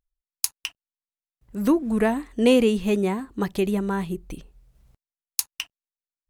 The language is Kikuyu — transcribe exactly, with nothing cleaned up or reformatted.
Thungura nĩ ĩrĩ ihenya makĩria ma hiti.